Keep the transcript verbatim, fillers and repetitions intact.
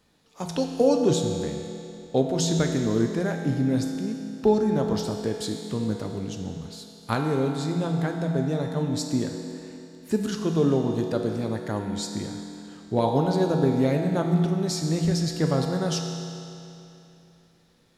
Αυτό όντως συμβαίνει. Όπως είπα και νωρίτερα, η γυμναστική μπορεί να προστατέψει τον μεταβολισμό μας. Άλλη ερώτηση είναι αν κάνει τα παιδιά να κάνουν νηστεία. Δεν βρίσκω το λόγο γιατί τα παιδιά να κάνουν νηστεία. Ο αγώνας για τα παιδιά είναι να μην τρώνε συνέχεια συσκευασμένα